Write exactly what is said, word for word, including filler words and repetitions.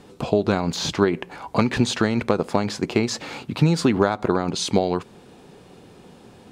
pull down straight, unconstrained by the flanks of the case, you can easily wrap it around a smaller